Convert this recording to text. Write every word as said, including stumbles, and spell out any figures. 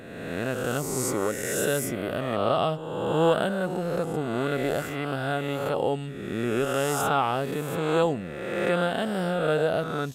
النفس والإحساس بأنكم وأنكم تقومون بأخذ مهامي كأم لإرغاء ساعات في اليوم، كما أنها بدأت من